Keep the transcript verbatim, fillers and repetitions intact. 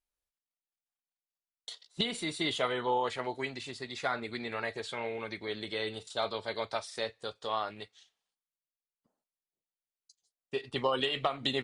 Sì, sì, sì, c'avevo c'avevo quindici sedici anni, quindi non è che sono uno di quelli che ha iniziato, fai conto, a sette otto anni. Ti- Tipo lì i bambini